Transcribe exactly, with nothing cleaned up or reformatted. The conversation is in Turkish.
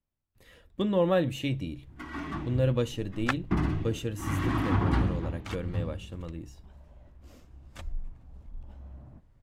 Bu normal bir şey değil. Bunları başarı değil, başarısızlık nedenleri olarak görmeye başlamalıyız.